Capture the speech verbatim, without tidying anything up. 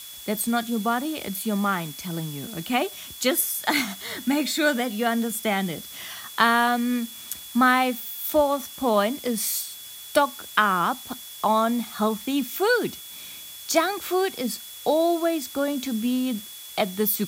That's not your body, it's your mind telling you, okay? Just make sure that you understand it. Um, my fourth point is stock up on healthy food. Junk food is always going to be at the